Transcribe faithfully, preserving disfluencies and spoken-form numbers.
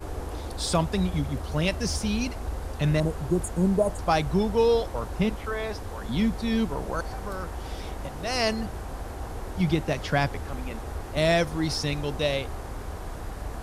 something you, you plant the seed and then it gets indexed by Google or Pinterest or YouTube or wherever. And then you get that traffic coming in every single day.